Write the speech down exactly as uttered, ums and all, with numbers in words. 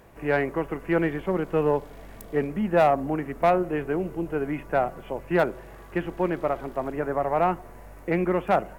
En construcciones y sobre todo en vida municipal desde un punto de vista social. ¿Qué supone para Santa María de Bárbara engrosar